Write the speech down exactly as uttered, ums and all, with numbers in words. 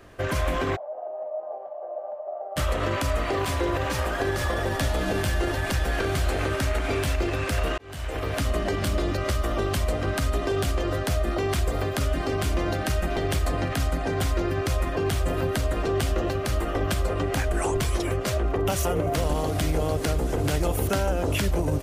قسم دادی آدم نیافته کی بود